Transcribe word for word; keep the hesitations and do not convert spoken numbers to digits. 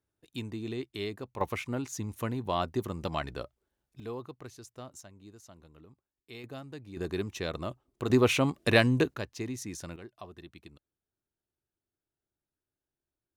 ഇന്ത്യയിലെ ഏക professional symphony വാദ്യവൃന്ദമാണിത്. ലോകപ്രശസ്ത സംഗീതസംഘങ്ങളും ഏകാന്തഗീതകരും ചേർന്ന് പ്രതിവർഷം രണ്ട് കച്ചേരി സീസണുകൾ അവതരിപ്പിക്കുന്നു.